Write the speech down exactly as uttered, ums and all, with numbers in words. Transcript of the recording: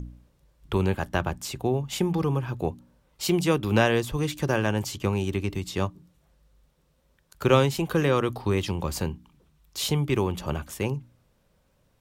돈을 갖다 바치고 심부름을 하고 심지어 누나를 소개시켜달라는 지경에 이르게 되지요. 그런 싱클레어를 구해준 것은 신비로운 전학생,